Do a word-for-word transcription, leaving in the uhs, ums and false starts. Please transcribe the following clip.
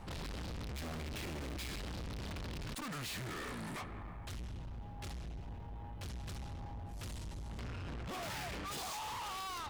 Johnny Cage. Finish him! Ah!